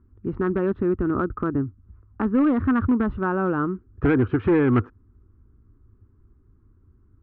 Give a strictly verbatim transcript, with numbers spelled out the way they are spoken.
ישנן בעיות שהיו איתנו עוד קודם. אז אורי, איך אנחנו בהשוואה לעולם? תראה, אני חושב שמצ...